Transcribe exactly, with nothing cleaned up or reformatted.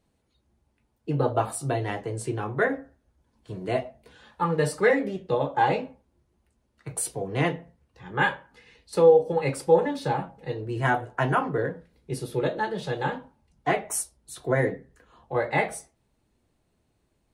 Ibabox ba natin si number? Hindi. Ang the square dito ay exponent. Tama. So, kung exponent siya, and we have a number, isusulat natin siya na x squared or x